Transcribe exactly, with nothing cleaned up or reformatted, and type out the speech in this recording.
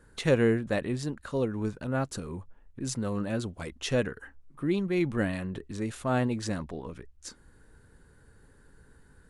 Cheddar that isn't colored with annatto is known as white cheddar. Green Bay brand is a fine example of it.